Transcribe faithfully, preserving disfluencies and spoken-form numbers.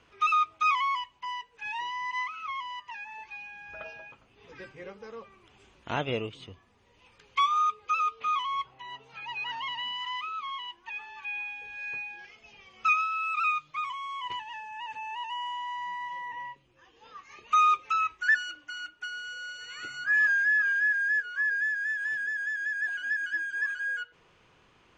હા ફેરવું છું.